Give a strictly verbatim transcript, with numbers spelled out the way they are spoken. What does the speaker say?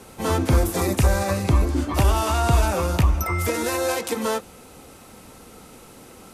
My perfect life, oh, feeling like you're my